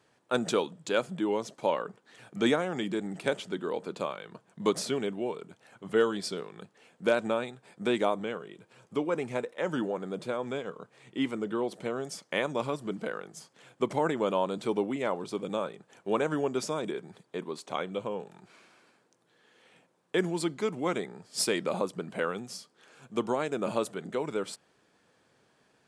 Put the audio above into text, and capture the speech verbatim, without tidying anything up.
Until death do us part. The irony didn't catch the girl at the time, but soon it would. Very soon. That night, they got married. The wedding had everyone in the town there, even the girl's parents and the husband's parents. The party went on until the wee hours of the night, when everyone decided it was time to home. It was a good wedding, say the husband parents. The bride and the husband go to their